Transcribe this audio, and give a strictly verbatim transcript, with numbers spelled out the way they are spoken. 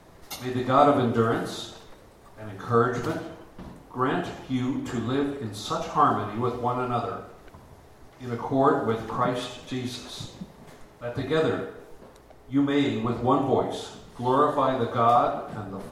May the God of endurance and encouragement grant you to live in such harmony with one another, in accord with Christ Jesus, that together you may with one voice glorify the God and the